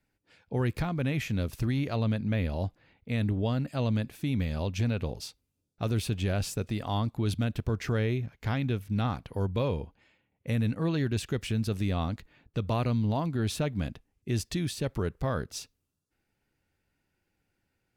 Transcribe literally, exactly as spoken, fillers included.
or a combination of three-element male and one-element female genitals. Others suggest that the Ankh was meant to portray a kind of knot or bow, and in earlier descriptions of the Ankh, the bottom longer segment is two separate parts.